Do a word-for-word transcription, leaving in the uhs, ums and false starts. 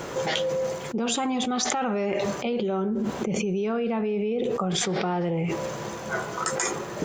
Dos años más tarde, Eilon decidió ir a vivir con su padre.